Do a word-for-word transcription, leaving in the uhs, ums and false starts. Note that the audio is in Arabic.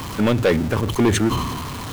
المنتج، بتاخد كل شروط